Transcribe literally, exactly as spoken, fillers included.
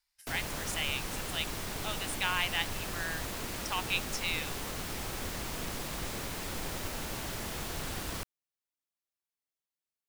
friends were saying. So it's like, oh, this guy that you were talking to